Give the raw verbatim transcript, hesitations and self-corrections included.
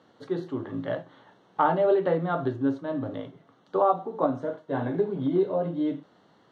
के स्टूडेंट है, आने वाले टाइम में आप बिजनेसमैन बनेंगे, तो आपको कॉन्सेप्ट ध्यान रखें। देखो ये और ये